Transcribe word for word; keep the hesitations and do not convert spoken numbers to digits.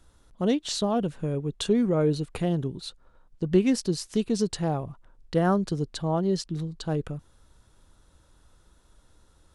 On each side of her were two rows of candles, the biggest as thick as a tower, down to the tiniest little taper.